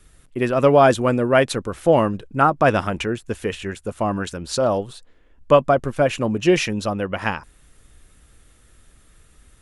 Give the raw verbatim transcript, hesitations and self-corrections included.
It is otherwise when the rites are performed not by the hunters, the fishers, the farmers themselves, but by professional magicians on their behalf.